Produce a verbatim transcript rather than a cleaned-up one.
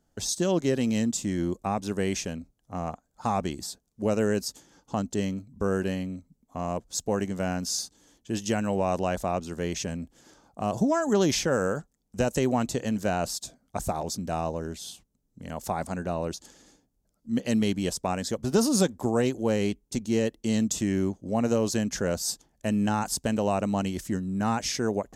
still getting into observation uh, hobbies, whether it's hunting, birding, uh, sporting events, just general wildlife observation, uh, who aren't really sure that they want to invest one thousand dollars, you know, five hundred dollars, and maybe a spotting scope. But this is a great way to get into one of those interests and not spend a lot of money if you're not sure what